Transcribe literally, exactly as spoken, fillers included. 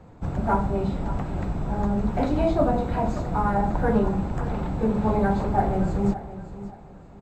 Proclamation. Um, educational budget cuts are hurting good performing arts departments.